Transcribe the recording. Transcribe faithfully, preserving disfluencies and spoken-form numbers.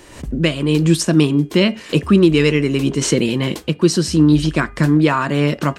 bene, giustamente, e quindi di avere delle vite serene, e questo significa cambiare proprio